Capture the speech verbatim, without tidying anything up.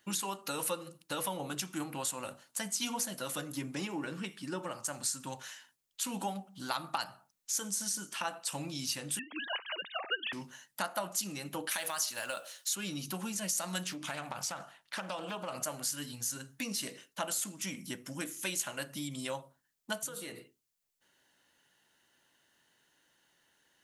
如说得分，得分我们就不用多说了，在季后赛得分也没有人会比勒布朗詹姆斯多。助攻、篮板，甚至是他从以前最他到近年都开发起来了，所以你都会在三分球排行榜上看到勒布朗詹姆斯的影子，并且他的数据也不会非常的低迷哦。那这点